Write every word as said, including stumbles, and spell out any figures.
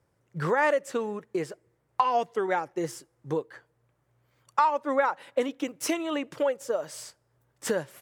Gratitude is all throughout this book. All throughout. And he continually points us to